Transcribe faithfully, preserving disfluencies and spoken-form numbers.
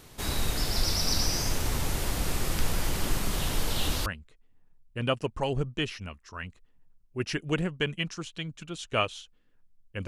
Drink, and of the prohibition of drink, which it would have been interesting to discuss